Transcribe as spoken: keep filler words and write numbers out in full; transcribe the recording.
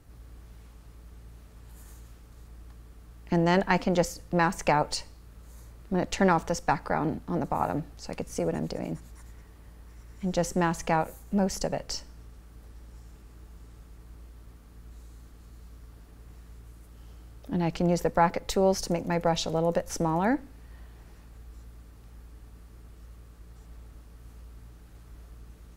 And then I can just mask out. I'm going to turn off this background on the bottom so I can see what I'm doing. And just mask out most of it. And I can use the bracket tools to make my brush a little bit smaller.